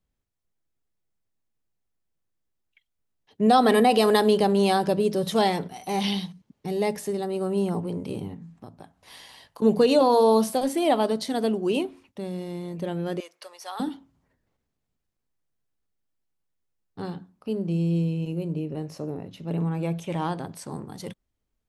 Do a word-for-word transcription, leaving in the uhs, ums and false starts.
No, ma non è che è un'amica mia, capito? Cioè, è, è l'ex dell'amico mio, quindi vabbè. Comunque io stasera vado a cena da lui, te, te l'aveva detto, mi sa. Eh, quindi, quindi penso che ci faremo una chiacchierata, insomma. cer-